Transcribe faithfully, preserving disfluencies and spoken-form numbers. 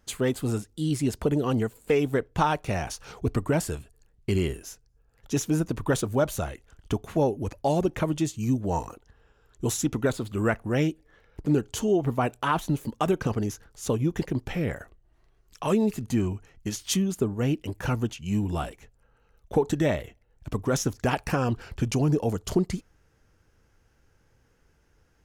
rates was as easy as putting on your favorite podcast. With Progressive, it is. Just visit the Progressive website to quote with all the coverages you want. You'll see Progressive's direct rate, then their tool will provide options from other companies so you can compare. All you need to do is choose the rate and coverage you like. Quote today at progressive dot com to join the over twenty